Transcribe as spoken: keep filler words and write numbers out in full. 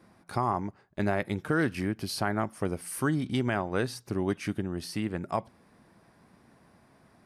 com, and I encourage you to sign up for the free email list through which you can receive an up